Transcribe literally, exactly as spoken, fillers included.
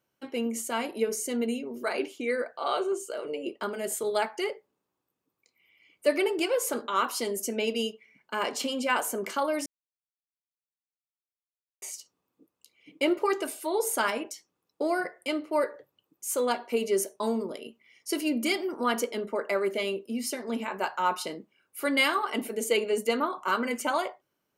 camping site, Yosemite, right here. Oh, this is so neat. I'm going to select it. They're going to give us some options to maybe uh, change out some colors. Import the full site or import select pages only. So if you didn't want to import everything, you certainly have that option. For now, and for the sake of this demo, I'm going to tell it